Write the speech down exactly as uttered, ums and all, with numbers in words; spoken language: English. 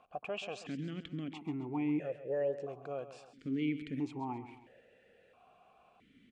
Patricius had not much in the way of worldly goods to leave to his wife.